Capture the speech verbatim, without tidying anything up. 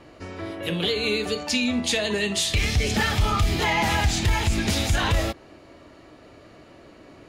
Im Rewe Team Challenge geht nicht darum, der Schnellste zu sein.